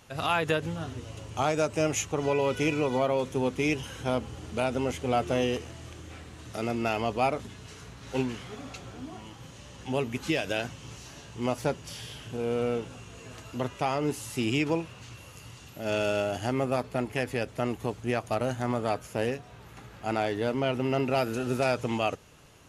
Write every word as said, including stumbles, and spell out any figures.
आयदा आयदा तम शुक्र बोलवतीर रोजगार वतीर بعد مشكلات أنا نعم بار بول بقتي هذا مقصد برتعام سيهيبل هم ذاتن كيفية تن كوبريا قرة هم ذات سي أنا إذا مردم نن رضايتم بار